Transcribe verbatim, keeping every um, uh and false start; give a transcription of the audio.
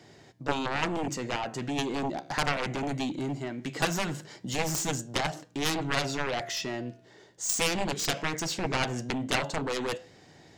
belonging to God, to be in, have our identity in him. Because of Jesus' death and resurrection, sin, which separates us from God, has been dealt away with.